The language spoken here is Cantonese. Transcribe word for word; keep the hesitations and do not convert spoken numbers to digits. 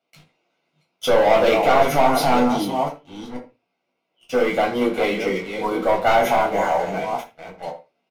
做我哋街坊生意，最緊要記住每個街坊嘅口味。